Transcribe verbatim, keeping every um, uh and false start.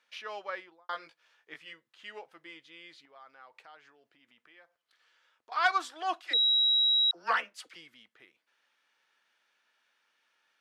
sure where you land. If you queue up for B Gs, you are now casual PvPer. But I was looking at ranked PvP.